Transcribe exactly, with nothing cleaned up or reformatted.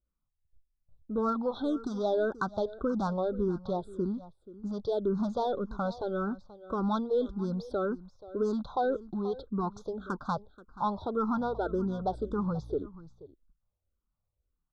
বৰগোহাঁই প্লেয়াৰৰ আটাইতকৈ ডাঙৰ বিৰতি আছিল যেতিয়া দুহেজাৰ ওঠৰ চনৰ কমনৱেলথ গেমছৰ ৱেলথৰ ৱিথ বক্সিং শাখাত অংশগ্ৰহণৰ বাবে নিৰ্বাচিত হৈছিল।